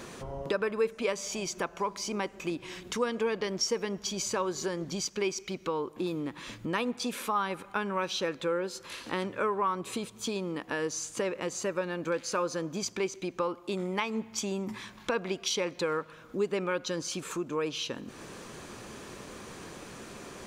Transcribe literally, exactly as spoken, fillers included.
W F P assists approximately two hundred seventy thousand displaced people in ninety-five UNRWA shelters and around fifteen thousand seven hundred displaced people in nineteen public shelters with emergency food ration.